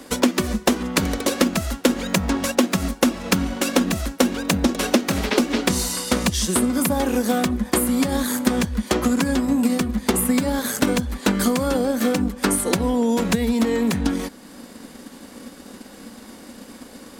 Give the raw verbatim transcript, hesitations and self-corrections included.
Жүзің қызарған сияқты, көрінген сияқты, қылығың сұлу бейнең.